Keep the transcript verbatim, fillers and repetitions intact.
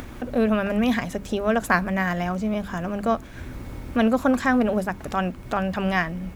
เออทำไมมันไม่หายสักทีว่ารักษามานานแล้วใช่ไหมคะแล้วมันก็มันก็ค่อนข้างเป็นอุปสรรคตอนตอนทำงาน